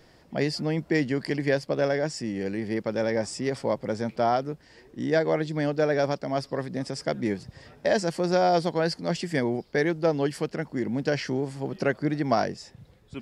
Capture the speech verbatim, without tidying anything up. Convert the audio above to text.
Mas isso não impediu que ele viesse para a delegacia. Ele veio para a delegacia, foi apresentado e agora de manhã o delegado vai tomar as providências cabíveis. Essas foram as ocorrências que nós tivemos. O período da noite foi tranquilo, muita chuva, foi tranquilo demais.